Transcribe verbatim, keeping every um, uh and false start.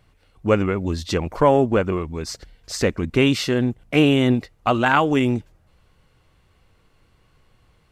whether it was Jim Crow, whether it was segregation, and allowing